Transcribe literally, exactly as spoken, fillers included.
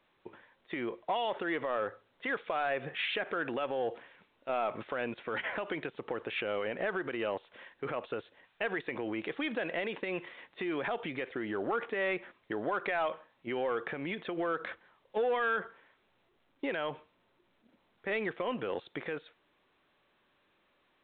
to all three of our Tier five Shepherd level uh, friends for helping to support the show, and everybody else who helps us every single week. If we've done anything to help you get through your workday, your workout, your commute to work, or, you know, paying your phone bills, because